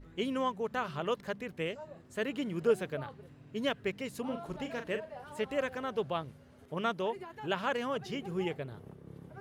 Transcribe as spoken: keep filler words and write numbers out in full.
ᱤᱧ ᱱᱚᱶᱟ ᱜᱚᱴᱟ ᱦᱟᱞᱚᱛ ᱠᱷᱟᱹᱛᱤᱨ ᱛᱮ ᱥᱟᱹᱨᱤᱜᱤᱧ ᱩᱫᱟᱹᱥ ᱟᱠᱟᱱᱟ ᱾ ᱤᱧᱟᱹᱜ ᱯᱮᱠᱮᱡ ᱥᱩᱢᱩᱝ ᱠᱷᱩᱛᱤ ᱠᱟᱛᱮᱫ ᱥᱮᱴᱮᱨ ᱟᱠᱟᱱᱟ ᱫᱚ ᱵᱟᱝ, ᱚᱱᱟ ᱫᱚ ᱞᱟᱦᱟ ᱨᱮᱦᱚᱸ ᱡᱷᱤᱡ ᱦᱩᱭ ᱟᱠᱟᱱᱟ ᱾